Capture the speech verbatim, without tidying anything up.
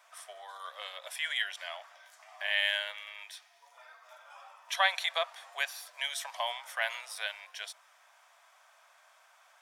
for uh, a few years now, and try and keep up with news from home, friends, and just